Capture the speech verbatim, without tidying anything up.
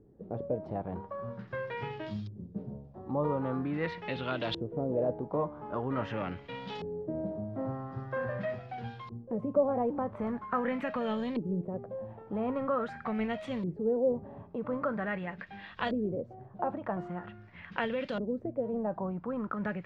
aspertzearren. Modu honen bidez ez gara surfan geratuko egun osoan. Hasiko gara aipatzen haurrentzako dauden ekintzak. Lehenengoz, komendatzen dizuegu ipuin kontalariak. Adibidez, Afrikan zehar. Alberto Arguzek egindako ipuin kontaketa